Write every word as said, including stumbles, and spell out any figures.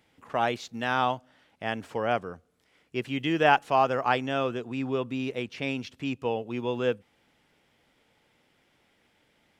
Christ now and forever. If you do that, Father, I know that we will be a changed people. We will live